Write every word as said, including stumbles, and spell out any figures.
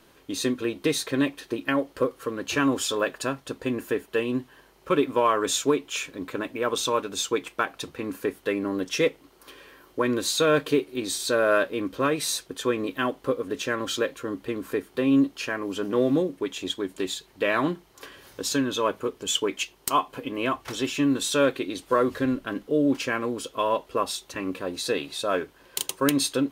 You simply disconnect the output from the channel selector to pin fifteen, put it via a switch and connect the other side of the switch back to pin fifteen on the chip. When the circuit is uh, in place between the output of the channel selector and pin fifteen, channels are normal, which is with this down. As soon as I put the switch up in the up position, the circuit is broken and all channels are plus ten K C. So for instance,